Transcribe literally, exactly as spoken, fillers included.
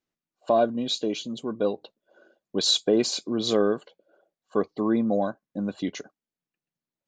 Five new stations were built, with space reserved for three more in the future.